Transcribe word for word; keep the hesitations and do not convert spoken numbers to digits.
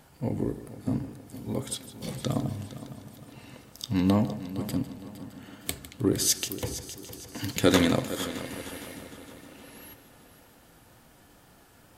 over and locked down. And now we can risk cutting it up.